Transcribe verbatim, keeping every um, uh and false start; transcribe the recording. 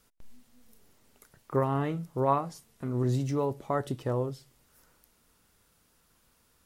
Grime, rust, and residual particles